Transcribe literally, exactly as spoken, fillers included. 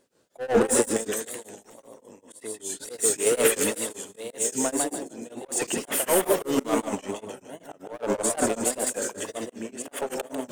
qual esse direto no seu C P F, mas o negócio aqui está faltando lá na Júnior, né? Agora nós sabemos que essa pandemia está faltando